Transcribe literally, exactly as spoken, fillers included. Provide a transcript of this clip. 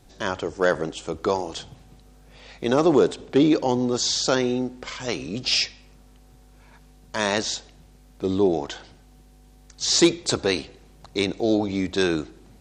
out of reverence for God. In other words, be on the same page as the Lord. Seek to be in all you do